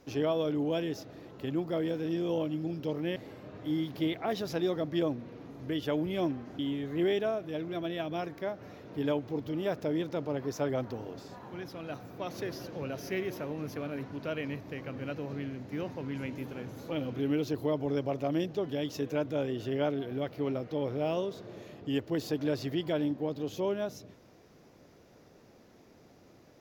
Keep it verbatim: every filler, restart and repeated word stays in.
Llegado a lugares que nunca había tenido ningún torneo y que haya salido campeón Bella Unión y Rivera, de alguna manera marca que la oportunidad está abierta para que salgan todos. ¿Cuáles son las fases o las series a dónde se van a disputar en este campeonato dos mil veintidós dos mil veintitrés? Bueno, primero se juega por departamento, que ahí se trata de llegar el básquetbol a todos lados, y después se clasifican en cuatro zonas.